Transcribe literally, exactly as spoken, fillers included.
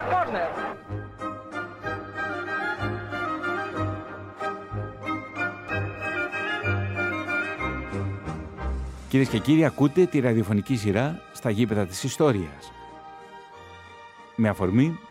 Corner. Κυρίες και κύριοι, ακούτε τη ραδιοφωνική σειρά στα γήπεδα της ιστορίας. Με αφορμή